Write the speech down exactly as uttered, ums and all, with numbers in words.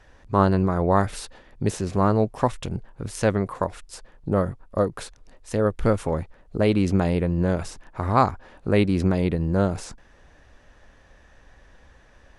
Mine and my wife's, Missus Lionel Crofton of Seven Crofts, no, Oaks, Sarah Purfoy, lady's maid and nurse, ha ha, lady's maid and nurse.